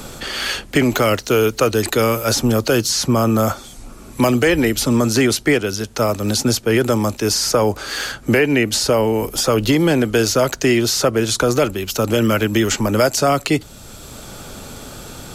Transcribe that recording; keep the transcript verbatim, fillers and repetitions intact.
Pirmkārt, tādēļ, ka esmu jau teicis, mana, mana bērnības un mana dzīves pieredze ir tāda, un es nespēju iedomāties savu bērnību, savu, savu ģimeni bez aktīvas sabiedriskās darbības. Tāda vienmēr ir bijuši mani vecāki.